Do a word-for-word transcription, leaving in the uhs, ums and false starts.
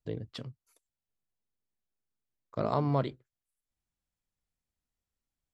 になっちゃう。からあんまり